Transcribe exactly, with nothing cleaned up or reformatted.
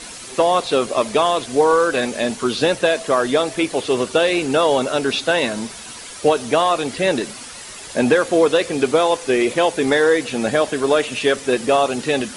thoughts of, of God's Word and, and present that to our young people so that they know and understand what God intended. And therefore they can develop the healthy marriage and the healthy relationship that God intended